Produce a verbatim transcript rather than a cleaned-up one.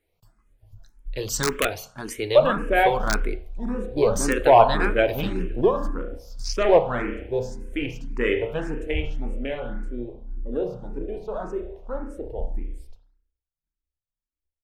El seu pas al cinema fou ràpid i, en certa manera, efectiu. Lutherans celebrate this feast day, the visitation of Mary to Elizabeth, and do so as a principal feast.